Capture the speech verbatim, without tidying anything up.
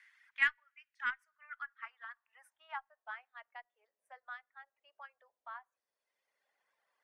क्या बोलते चार सौ करोड़ और भाई जान, रिस्की या फिर बाएं हाथ का खेल, सलमान खान थ्री पॉइंट ओ पास।